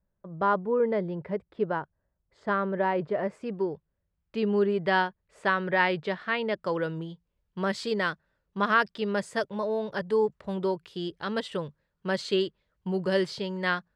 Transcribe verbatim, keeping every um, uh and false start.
ꯕꯥꯕꯨꯔꯅ ꯂꯤꯡꯈꯠꯈꯤꯕ ꯁꯥꯝꯔꯥꯖ꯭ꯌ ꯑꯁꯤꯕꯨ ꯇꯤꯃꯨꯔꯤꯗ ꯁꯥꯝꯔꯥꯖ꯭ꯌ ꯍꯥꯏꯅ ꯀꯧꯔꯝꯃꯤ, ꯃꯁꯤꯅ ꯃꯍꯥꯛꯀꯤ ꯃꯁꯛ ꯃꯑꯣꯡ ꯑꯗꯨ ꯐꯣꯡꯗꯣꯛꯈꯤ ꯑꯃꯁꯨꯡ ꯃꯁꯤ ꯃꯨꯘꯜꯁꯤꯡꯅ